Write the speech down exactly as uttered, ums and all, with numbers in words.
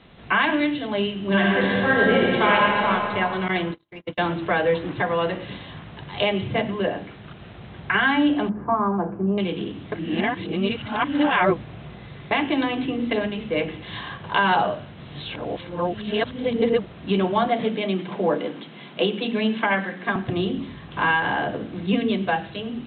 I originally, when I first heard of it, tried to talk to Eleanor Industries, the Jones Brothers, and several others, and said, look, I am from a community, from the inner community, back in nineteen seventy-six, uh, you know, one that had been imported, A P Green Fiber Company, uh, union busting,